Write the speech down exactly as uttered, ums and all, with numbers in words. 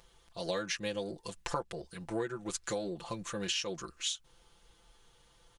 A large mantle of purple embroidered with gold hung from his shoulders.